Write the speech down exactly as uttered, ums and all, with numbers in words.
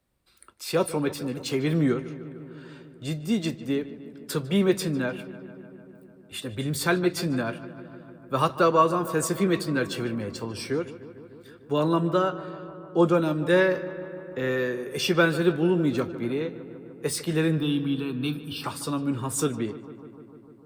tiyatro metinleri çevirmiyor. Ciddi ciddi tıbbi metinler, işte bilimsel metinler ve hatta bazen felsefi metinler çevirmeye çalışıyor. Bu anlamda o dönemde e, eşi benzeri bulunmayacak biri, eskilerin deyimiyle nev-i şahsına münhasır bir